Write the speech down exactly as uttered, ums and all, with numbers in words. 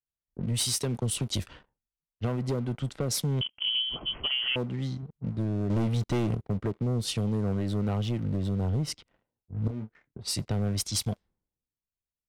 du système constructif. J'ai envie de dire, de toute façon, aujourd'hui, de l'éviter complètement si on est dans des zones argiles ou des zones à risque. Donc, c'est un investissement.